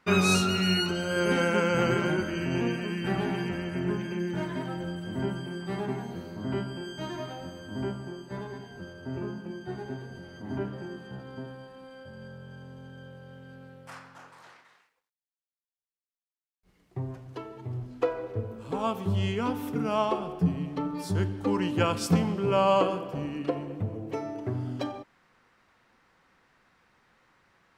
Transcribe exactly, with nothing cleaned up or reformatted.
Αυγή αφράτη, τσεκουριά στην πλάτη,